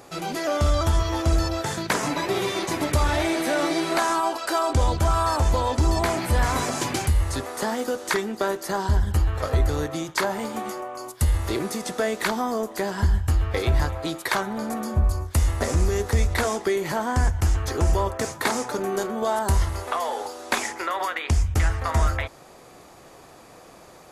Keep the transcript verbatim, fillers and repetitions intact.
ท้ายก็ถึงปลายทางคอยก็ดีใจเตรียมที่จะไปขอโอกาสให้หักอีกครั้งแต่เมื่อคุยเข้าไปหาจะบอกกับเขาคนนั้นว่า Oh, it's nobody, just someone